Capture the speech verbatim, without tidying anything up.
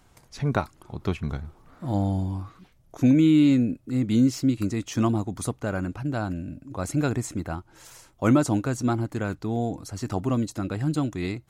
생각 어떠신가요? 어, 국민의 민심이 굉장히 준엄하고 무섭다라는 판단과 생각을 했습니다. 얼마 전까지만 하더라도 사실 더불어민주당과 현 정부의